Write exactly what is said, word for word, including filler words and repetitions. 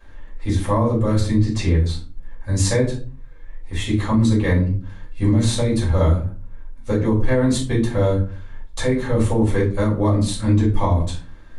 His father burst into tears and said, "If she comes again, you must say to her that your parents bid her take her forfeit at once and depart."